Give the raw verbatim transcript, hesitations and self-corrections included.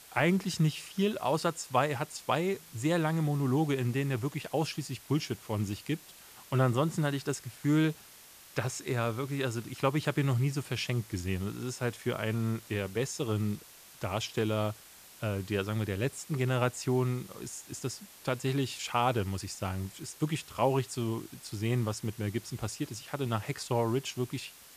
eigentlich nicht viel, außer zwei, er hat zwei sehr lange Monologe, in denen er wirklich ausschließlich Bullshit von sich gibt. Und ansonsten hatte ich das Gefühl, dass er wirklich, also ich glaube, ich habe ihn noch nie so verschenkt gesehen. Und es ist halt für einen der besseren Darsteller äh, der, sagen wir, der letzten Generation, ist, ist das tatsächlich schade, muss ich sagen. Es ist wirklich traurig zu, zu sehen, was mit Mel Gibson passiert ist. Ich hatte nach Hacksaw Ridge wirklich